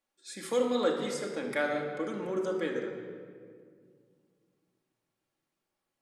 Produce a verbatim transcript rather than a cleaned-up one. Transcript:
S'hi forma la lliça tancada per un mur de pedra.